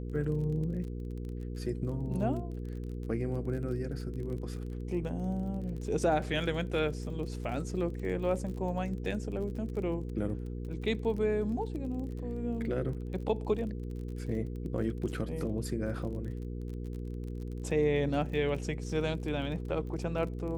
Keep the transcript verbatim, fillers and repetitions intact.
Pero, eh, si no, no, ¿para qué me voy a poner a odiar ese tipo de cosas? Claro. O sea, al final de cuentas son los fans los que lo hacen como más intenso la cuestión, pero claro, el K-pop es música, ¿no? Claro. Es pop coreano. Sí, no, yo escucho harto sí. música de japonés. Sí, no, yo igual sí que yo también he estado escuchando harto